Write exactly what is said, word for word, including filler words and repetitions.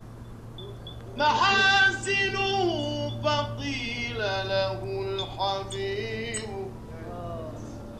محاسنه فقيل له الحبيب